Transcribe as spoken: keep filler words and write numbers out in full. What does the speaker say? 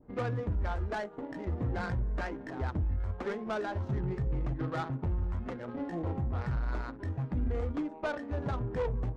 Golika like Nilansaya, Premala Shiri Indra, Ninamuma, Meyi Pargalampo.